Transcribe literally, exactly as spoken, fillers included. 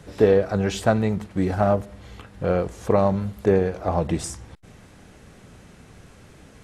the understanding that we have uh, from the ahadith.